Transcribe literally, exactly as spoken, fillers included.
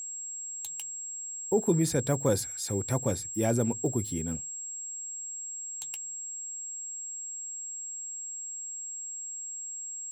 Uku bisa takwas sau takwas ya zama uku kenan.